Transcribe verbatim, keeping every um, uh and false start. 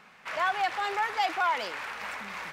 That'll be a fun birthday party.